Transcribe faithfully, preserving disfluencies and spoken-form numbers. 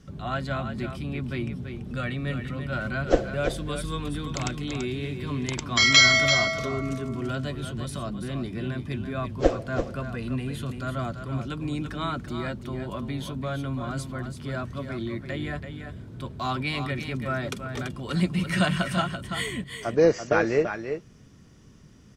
आज आप देखेंगे भाई गाड़ी में इंट्रो कर रहा है यार। सुबह सुबह मुझे उठा के लिए कि हमने एक काम करना था रात को, मुझे बोला था कि सुबह सात बजे निकलना है। फिर भी आपको पता है आपका भाई नहीं सोता रात को, मतलब नींद कहाँ आती है। तो अभी सुबह नमाज पढ़ के आपका भाई लेटा ही है, तो आगे करके भाई मैं कॉलिंग भी कर रहा था। अबे साले